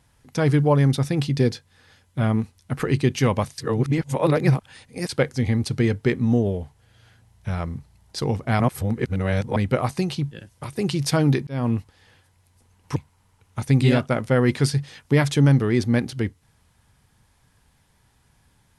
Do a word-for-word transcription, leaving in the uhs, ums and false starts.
David Walliams, I think he did um, a pretty good job. I would be expecting him to be a bit more um, sort of out of form, but I think he, yeah. I think he toned it down. I think he yeah. had that very, because we have to remember he is meant to be